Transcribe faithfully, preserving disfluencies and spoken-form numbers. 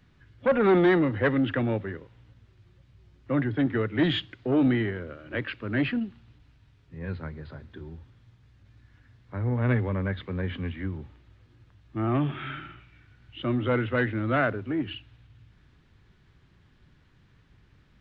What in the name of heaven's come over you? Don't you think you at least owe me uh, an explanation? Yes, I guess I do. I owe anyone an explanation as you. Well, some satisfaction in that, at least.